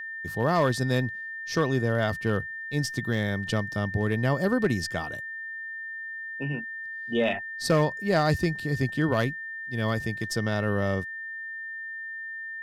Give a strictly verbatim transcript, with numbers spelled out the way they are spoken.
twenty-four hours. And then shortly thereafter, Instagram jumped on board, and now everybody's got it. Mm-hmm. Yeah. So, yeah, I think I think you're right. You know, I think it's a matter of